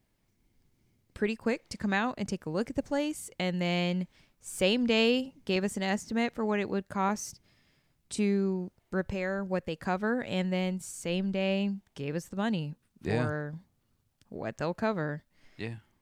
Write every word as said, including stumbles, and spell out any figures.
pretty quick to come out and take a look at the place. And then same day gave us an estimate for what it would cost to repair what they cover. And then same day gave us the money for yeah. what they'll cover. Yeah.